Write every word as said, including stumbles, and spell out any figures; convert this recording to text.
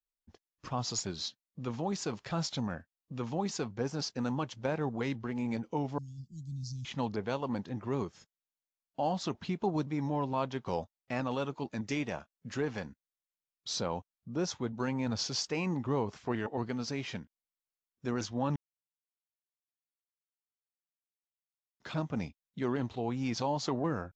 processes, the voice of customer, the voice of business in a much better way, bringing an overall organizational development and growth. Also, people would be more logical, analytical and data-driven. So, this would bring in a sustained growth for your organization. There is one company, your employees also were,